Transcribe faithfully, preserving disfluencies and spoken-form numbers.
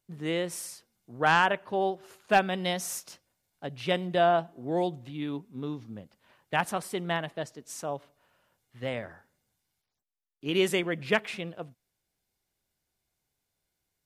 this radical feminist agenda worldview movement. That's how sin manifests itself there. It is a rejection of